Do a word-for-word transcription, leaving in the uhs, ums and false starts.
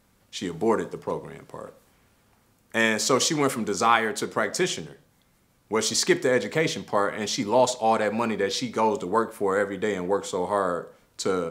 She aborted the program part. And so she went from desire to practitioner. Well, she skipped the education part and she lost all that money that she goes to work for every day and works so hard to